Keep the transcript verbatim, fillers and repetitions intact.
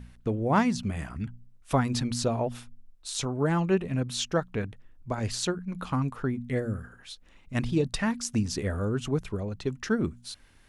The wise man finds himself surrounded and obstructed by certain concrete errors, and he attacks these errors with relative truths.